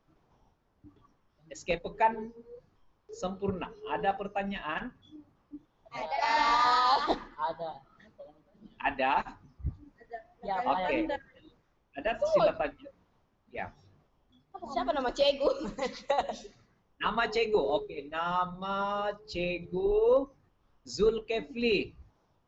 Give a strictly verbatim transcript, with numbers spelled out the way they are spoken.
Escape pekan sempurna. Ada pertanyaan? Ada. Ada. Ada? Ya, oke. Okay. Ada sila tanya. Ya. Siapa nama Cegu? Nama Cegu. Oke, okay. Nama Cegu Zulkifli.